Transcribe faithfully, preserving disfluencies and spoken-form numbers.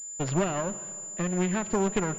as well, and we have to look at our